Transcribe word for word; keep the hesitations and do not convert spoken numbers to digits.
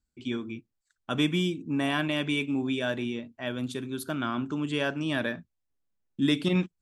की होगी। अभी भी नया नया भी एक मूवी आ रही है एवेंजर की, उसका नाम तो मुझे याद नहीं आ रहा है, लेकिन